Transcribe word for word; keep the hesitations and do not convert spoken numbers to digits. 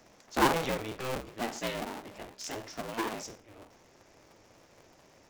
So I think here we go, if let's say uh, we can centralize it, you know.